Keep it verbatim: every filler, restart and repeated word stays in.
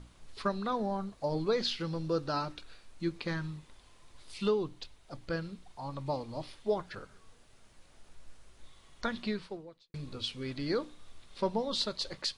From now on, always remember that you can float a pen on a bowl of water. Thank you for watching this video. For more such experiments,